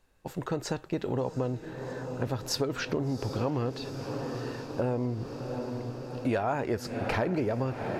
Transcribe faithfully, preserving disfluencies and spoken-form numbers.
auf ein Konzert geht oder ob man einfach zwölf Stunden Programm hat. Ähm, ja, jetzt kein Gejammer,